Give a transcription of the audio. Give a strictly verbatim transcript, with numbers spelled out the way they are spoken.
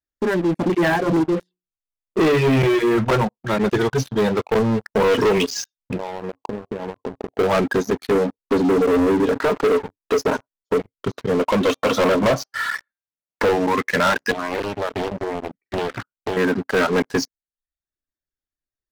¿Con algún familiar o amigos? Eh, bueno, realmente creo que estoy viviendo con, con roomies. No nos conocíamos un poco antes de que pues logré vivir acá, pero pues nada, pues, estoy viviendo con dos personas más. Porque nada, el tema de la vida realmente es